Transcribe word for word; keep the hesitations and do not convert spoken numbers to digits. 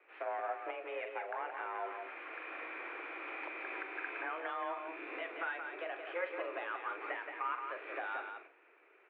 Or maybe if I want, I'll... I don't know, if I can get a piercing valve on that pasta stuff.